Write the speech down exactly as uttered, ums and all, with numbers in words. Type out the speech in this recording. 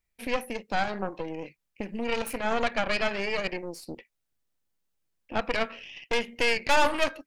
Sofía sí está en Montevideo, es muy relacionado a la carrera de agrimensura. Ah, pero este, cada uno